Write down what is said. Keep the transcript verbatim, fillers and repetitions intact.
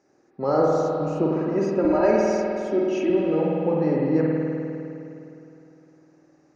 Mas o sofista mais sutil não poderia